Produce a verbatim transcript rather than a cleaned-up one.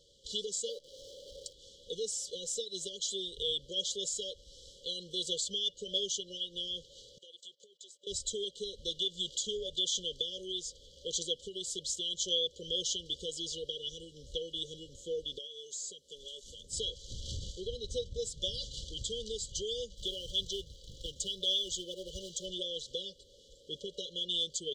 Kita set. This uh, set is actually a brushless set, and there's a small promotion right now that if you purchase this toolkit, they give you two additional batteries, which is a pretty substantial promotion because these are about one hundred thirty dollars, one hundred forty dollars, something like that. So we're going to take this back, return this drill, get our one hundred ten dollars or whatever, one hundred twenty dollars back. We put that money into a